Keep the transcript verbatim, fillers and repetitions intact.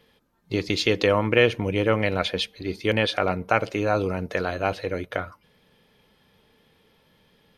Diecisiete hombres murieron en las expediciones a la Antártida durante la Edad Heroica.